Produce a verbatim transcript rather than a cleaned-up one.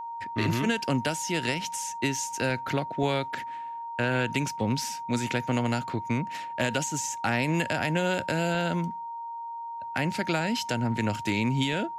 mhm. Infinite und das hier rechts ist äh, Clockwork äh, Dingsbums. Muss ich gleich mal nochmal nachgucken. Äh, das ist ein, äh, eine, ähm, ein Vergleich. Dann haben wir noch den hier.